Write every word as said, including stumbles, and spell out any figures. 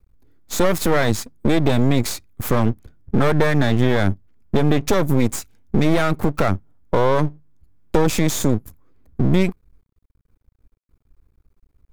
soft rice wey dem mix from northern Nigeria. Dem dey chop with miyan kuka or taushe soup. Big